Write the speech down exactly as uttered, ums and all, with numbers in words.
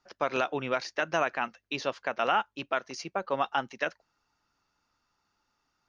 per la Universitat d'Alacant i Softcatalà i participa com a entitat cultural.